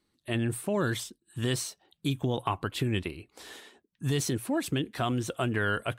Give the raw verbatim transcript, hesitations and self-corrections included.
and enforce this equal opportunity. This enforcement comes under a